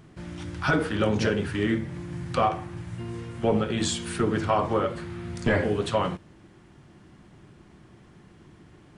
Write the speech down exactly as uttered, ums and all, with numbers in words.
Hopefully long journey for you, but one that is filled with hard work yeah. all the time.